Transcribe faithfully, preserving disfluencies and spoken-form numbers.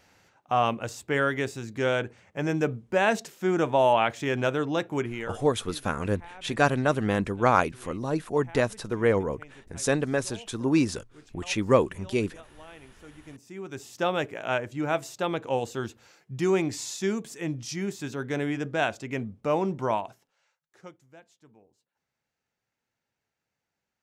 Um, asparagus is good. And then the best food of all, actually, another liquid here. A horse was found, and she got another man to ride for life or death to the railroad and send a message to Louisa, which she wrote and gave him. So you can see with the stomach, uh, if you have stomach ulcers, doing soups and juices are going to be the best. Again, bone broth, cooked vegetables.